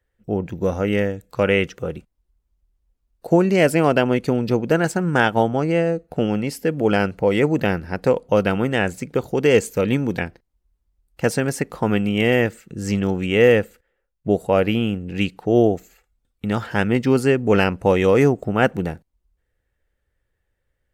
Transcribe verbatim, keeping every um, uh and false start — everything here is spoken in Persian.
اردوگاه‌های کار اجباری. کلی از این آدمایی که اونجا بودن اصلا مقامای کمونیست بلندپایه بودن، حتی آدمای نزدیک به خود استالین بودن. کسایی مثل کامنیف، زینوویف، بخارین، ریکوف، اینا همه جزء بلندپایه‌های حکومت بودن.